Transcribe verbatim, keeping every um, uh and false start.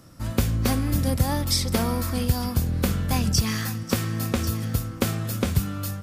很多的事都会有代价。